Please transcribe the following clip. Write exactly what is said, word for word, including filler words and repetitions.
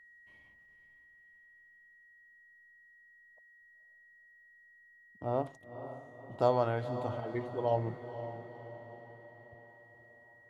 اه طبعا يا باشا، انت حريف طول عمرك.